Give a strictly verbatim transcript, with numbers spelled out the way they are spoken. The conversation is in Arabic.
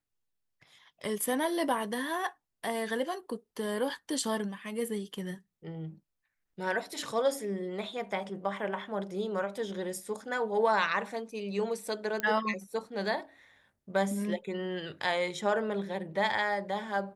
السنة اللي بعدها آه غالبا كنت رحت شرم، حاجة زي كده. امم ما روحتش خالص الناحية بتاعت البحر الأحمر دي، ما روحتش غير السخنة، وهو عارفة انتي اليوم الصد رد بتاع اه. السخنة ده بس. مم. لكن آه، شرم، الغردقة، دهب،